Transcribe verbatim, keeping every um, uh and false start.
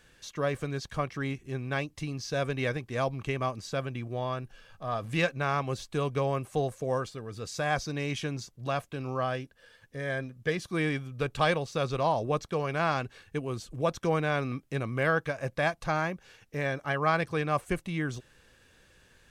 strife in this country in nineteen seventy. I think the album came out in seventy-one. Uh, Vietnam was still going full force. There was assassinations left and right. And basically the title says it all. What's going on? It was what's going on in America at that time. And ironically enough, fifty years